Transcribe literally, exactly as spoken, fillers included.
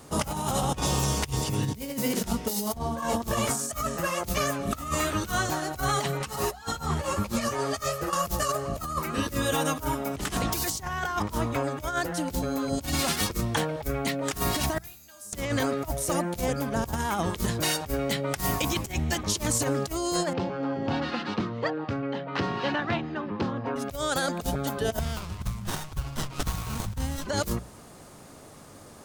You live it off the wall. My face so red and live life off the wall. You live off the wall. Live it on the wall. You can shout out all you want to. Cause there ain't no sin and folks are getting loud. If you take the chance and do it, then there ain't no one who's gonna put you down. The